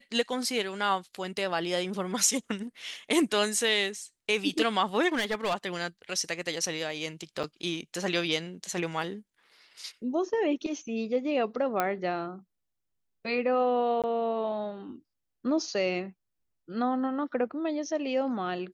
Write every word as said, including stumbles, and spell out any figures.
le considero una fuente válida de información. Entonces, evito nomás. ¿Vos alguna vez ya probaste alguna receta que te haya salido ahí en TikTok y te salió bien, te salió mal? Vos sabés que sí, ya llegué a probar ya, pero no sé, no, no, no creo que me haya salido mal.